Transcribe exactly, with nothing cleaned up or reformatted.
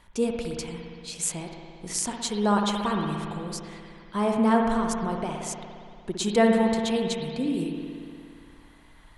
"Dear Peter," she said, "with such a large family, of course, I have now passed my best. But you don't want to change me, do you?"